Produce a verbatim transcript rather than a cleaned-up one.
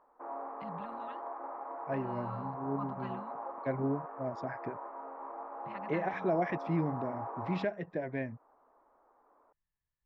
الblue hole أيوه وأبو جالوم. والجالوم آه صح كده. في حاجة إيه تالتة أحلى بقى؟ واحد فيهم بقى؟ وفي شقة تعبان.